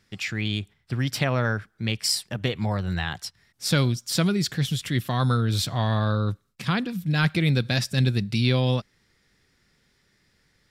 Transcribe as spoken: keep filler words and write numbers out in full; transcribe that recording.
the tree. The retailer makes a bit more than that. So some of these Christmas tree farmers are kind of not getting the best end of the deal.